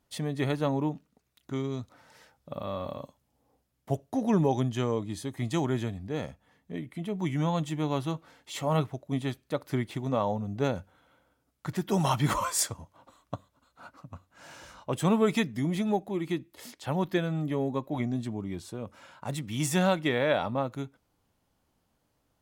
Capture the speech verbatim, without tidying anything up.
치면 이제 해장으로 그 어, 복국을 먹은 적이 있어요. 굉장히 오래전인데 굉장히 뭐 유명한 집에 가서 시원하게 복국 이제 딱 들이키고 나오는데 그때 또 마비가 왔어. 어, 저는 왜 이렇게 음식 먹고 이렇게 잘못되는 경우가 꼭 있는지 모르겠어요. 아주 미세하게 아마 그